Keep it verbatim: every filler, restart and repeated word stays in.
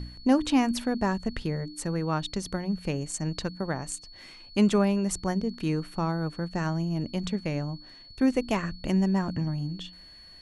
No chance for a bath appeared, so we washed his burning face and took a rest, enjoying the splendid view far over valley and intervale through the gap in the mountain range.